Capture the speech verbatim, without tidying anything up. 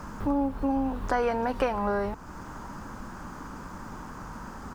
มึงมึงใจเย็นไม่เก่งเลย